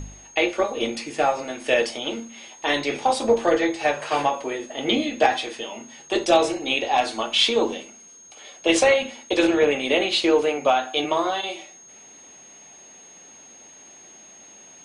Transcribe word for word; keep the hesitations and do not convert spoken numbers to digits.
April in two thousand thirteen, and Impossible Project have come up with a new batch of film that doesn't need as much shielding. They say it doesn't really need any shielding, but in my